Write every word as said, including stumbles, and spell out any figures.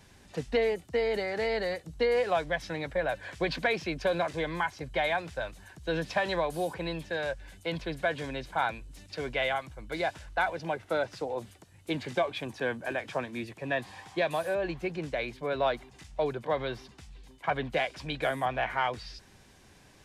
like wrestling a pillow, which basically turned out to be a massive gay anthem. There's a ten-year-old walking into into his bedroom in his pants to a gay anthem. But yeah, that was my first sort of introduction to electronic music. And then, yeah, my early digging days were like older brothers having decks, me going around their house,